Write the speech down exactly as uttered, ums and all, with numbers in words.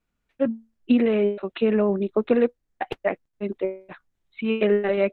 y le dijo que lo único que le pedía era que si él había